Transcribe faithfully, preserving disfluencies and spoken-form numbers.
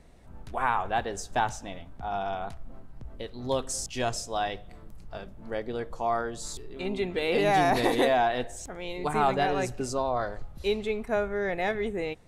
Wow, that is fascinating. Uh, it looks just like a regular car's engine bay. Engine yeah. bay, yeah. It's I mean, it's wow, that is like bizarre. Engine cover and everything.